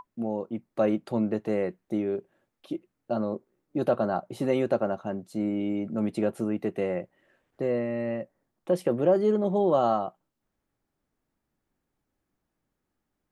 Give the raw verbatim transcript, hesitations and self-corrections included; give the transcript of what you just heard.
もいっぱい飛んでてっていう、きあの豊かな自然豊かな感じの道が続いてて、で確かブラジルの方は